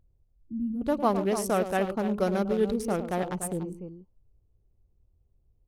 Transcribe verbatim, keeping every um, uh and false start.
বিগত কংগ্ৰেছ চৰকাৰখন গণবিৰোধী চৰকাৰ আছিল।